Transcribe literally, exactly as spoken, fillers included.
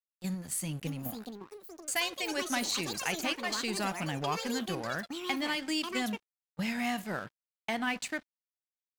in the sink anymore. Same thing with my shoes. I take my shoes off when I walk in the door, and then I leave them wherever. And I trip